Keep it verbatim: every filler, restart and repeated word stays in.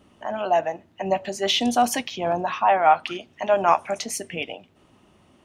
and eleven, and their positions are secure in the hierarchy and are not participating.